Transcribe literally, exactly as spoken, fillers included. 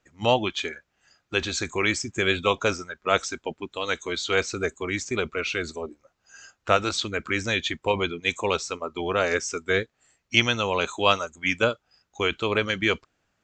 Moguće je da će se koristiti već dokazane prakse poput one koje su S A D koristile pre šest godina. Tada su, ne priznajući pobedu Nikolasa Madura, S A D imenovale Juana Gvida, koji je to vreme bio